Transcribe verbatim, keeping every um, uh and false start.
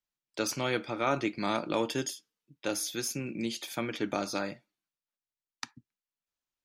Das neue Paradigma lautet, dass Wissen nicht vermittelbar sei.